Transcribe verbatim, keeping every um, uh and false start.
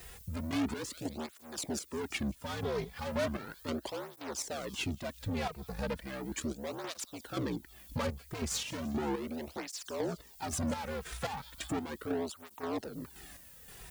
The maid rescued me from this misfortune finally, however, and pulling me aside, she decked me out with a head of hair which was nonetheless becoming. My face shone more radiantly still, as a matter of fact, for my curls were golden.